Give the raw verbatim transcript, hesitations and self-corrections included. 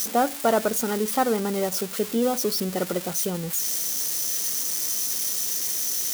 para personalizar de manera subjetiva sus interpretaciones.